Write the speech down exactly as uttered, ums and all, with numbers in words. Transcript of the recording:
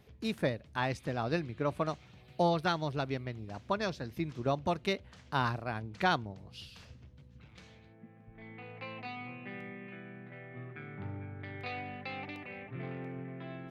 y Fer, a este lado del micrófono, os damos la bienvenida. Poneos el cinturón porque arrancamos.